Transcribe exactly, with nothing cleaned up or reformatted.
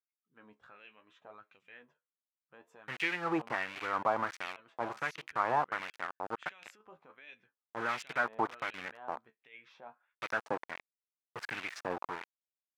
במתחרים במשקל הכבד. בעצם during a weekend where I'm by myself, I decided to try it out by myself. משקל סופר כבד. I lost about forty-five minutes, but that's okay. It's gonna be so cool.